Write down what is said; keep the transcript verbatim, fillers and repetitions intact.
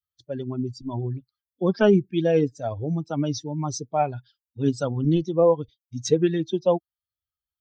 Masepaleng wa Metsimaholo o tla ipilaetsa ho motsamaisi wa masepala ho etsa bonnete ba hore ditshebeletso tsa